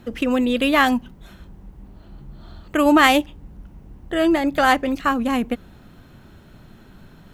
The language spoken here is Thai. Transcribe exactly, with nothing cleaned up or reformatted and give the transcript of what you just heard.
คือพิมพ์วันนี้หรือยังรู้ไหมเรื่องนั้นกลายเป็นข่าวใหญ่เป็น